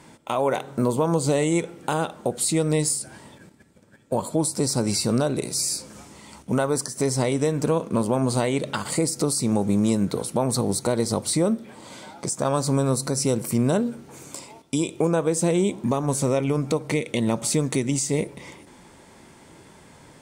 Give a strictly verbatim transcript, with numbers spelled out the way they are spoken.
Ahora nos vamos a ir a opciones o ajustes adicionales. Una vez que estés ahí dentro, nos vamos a ir a gestos y movimientos. Vamos a buscar esa opción que está más o menos casi al final. Y una vez ahí, vamos a darle un toque en la opción que dice